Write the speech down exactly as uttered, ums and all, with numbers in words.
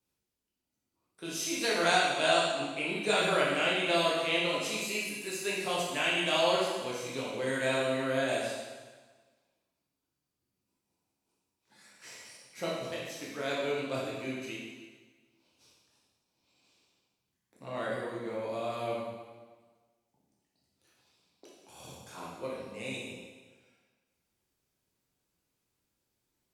Because she's ever out and about, and you got her a ninety dollar candle, and she sees that this thing costs ninety dollars, well, she's going to wear it out on your ass. Trump wants to grab women by the Gucci. All right, here we go. Um, oh, God, what a name.